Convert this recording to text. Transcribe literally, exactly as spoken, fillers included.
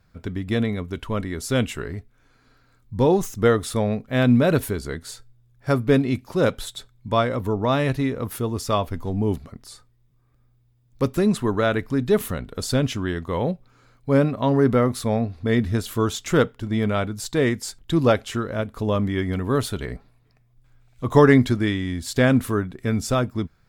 at the beginning of the twentieth century, both Bergson and metaphysics have been eclipsed by a variety of philosophical movements. But things were radically different a century ago when Henri Bergson made his first trip to the United States to lecture at Columbia University. According to the Stanford Encyclopedia,